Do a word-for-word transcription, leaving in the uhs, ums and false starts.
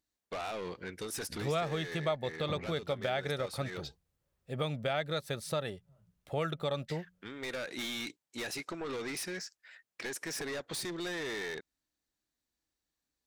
ଧୁଆ ହୋଇଥିବା ବୋତଲକୁ ଏକ ବ୍ୟାଗରେ ରଖନ୍ତୁ ଏବଂ ବ୍ୟାଗର ଶୀର୍ଷରେ ଫୋଲ୍ଡ କରନ୍ତୁ।